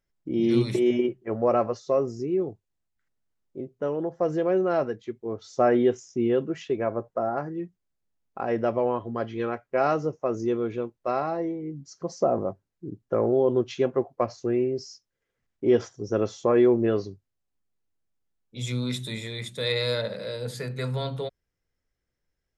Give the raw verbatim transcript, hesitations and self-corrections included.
Justo. E eu morava sozinho, então eu não fazia mais nada. Tipo, eu saía cedo, chegava tarde, aí dava uma arrumadinha na casa, fazia meu jantar e descansava. Então eu não tinha preocupações extras, era só eu mesmo. Justo, justo. É, é, você levantou